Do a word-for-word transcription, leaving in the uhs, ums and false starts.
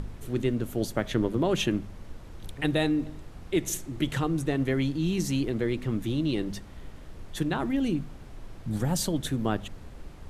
within the full spectrum of emotion. And then it becomes then very easy and very convenient to not really wrestle too much